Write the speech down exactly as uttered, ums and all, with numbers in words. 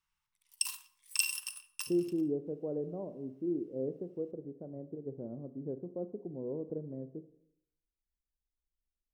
Sí, sí, yo sé cuál es, no, y sí, ese fue precisamente el que salió en las noticias, eso fue hace como dos o tres meses.